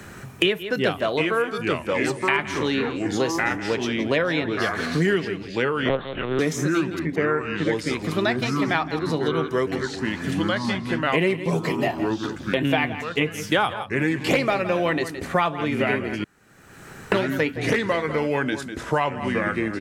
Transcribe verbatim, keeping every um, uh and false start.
If the yeah. developer if the developer actually listening, which Larian was yeah, clearly Larian listening to their community, because when that game came out, it was a little broken. Because when that game came out, it ain't broken now. In fact, it's yeah, it came out of nowhere, and it's probably the game. I don't think it came out of nowhere, and it's probably the game.